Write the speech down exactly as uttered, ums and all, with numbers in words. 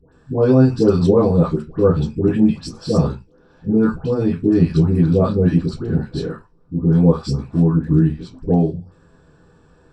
My light doesn't well enough at present, but it leaks the sun, and there are plenty of days when he does not make his appearance here, within less than four degrees of cold.